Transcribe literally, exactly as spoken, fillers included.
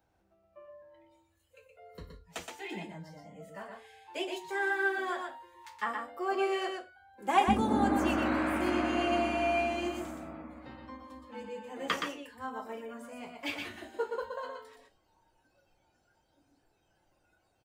しっとりな感じじゃないですか。できたー、アッコ流大根餅完成です。これで正しいかはわかりません。